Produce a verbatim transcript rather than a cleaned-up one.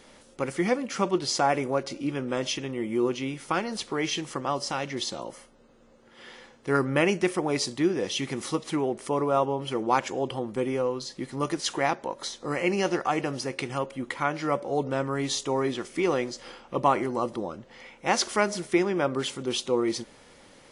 But if you're having trouble deciding what to even mention in your eulogy, find inspiration from outside yourself. There are many different ways to do this. You can flip through old photo albums or watch old home videos. You can look at scrapbooks or any other items that can help you conjure up old memories, stories, or feelings about your loved one. Ask friends and family members for their stories.